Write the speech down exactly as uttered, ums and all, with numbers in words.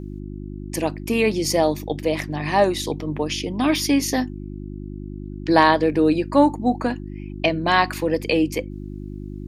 Trakteer jezelf op weg naar huis op een bosje narcissen. Blader door je kookboeken en maak voor het eten